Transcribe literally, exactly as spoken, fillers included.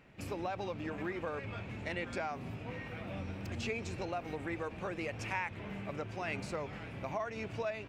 The level of your reverb, and it um, it changes the level of reverb per the attack of the playing. So the harder you play,